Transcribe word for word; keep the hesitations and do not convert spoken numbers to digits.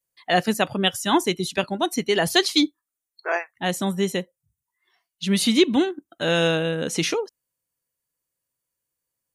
Elle a fait sa première séance, elle était super contente, c'était la seule fille ouais. à la séance d'essai. Je me suis dit, bon, euh, c'est chaud.